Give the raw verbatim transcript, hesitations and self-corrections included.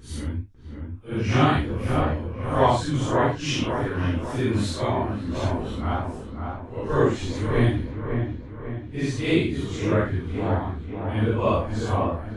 A giant fellow, across whose right cheek there ran thin scars until his mouth, approached his companion. His gaze was directed beyond and above his eyes.